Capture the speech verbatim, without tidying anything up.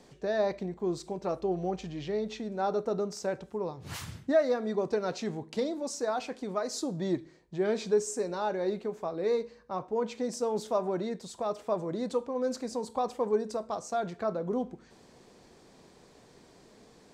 técnicos, contratou um monte de gente e nada tá dando certo por lá. E aí, amigo alternativo, quem você acha que vai subir diante desse cenário aí que eu falei? Aponte quem são os favoritos, os quatro favoritos, ou pelo menos quem são os quatro favoritos a passar de cada grupo.